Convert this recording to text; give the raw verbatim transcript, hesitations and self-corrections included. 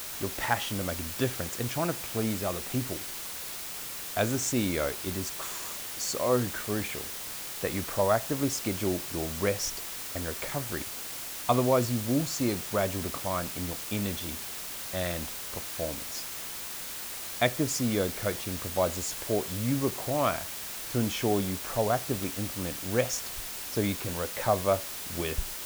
your passion to make a difference, and trying to please other people. As a C E O, it is cr- so crucial that you proactively schedule your rest and recovery. Otherwise, you will see a gradual decline in your energy and performance. Active C E O coaching provides the support you require to ensure you proactively implement rest so you can recover with